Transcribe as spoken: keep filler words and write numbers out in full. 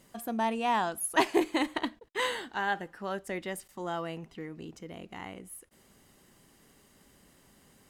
somebody else. uh, the quotes are just flowing through me today, guys.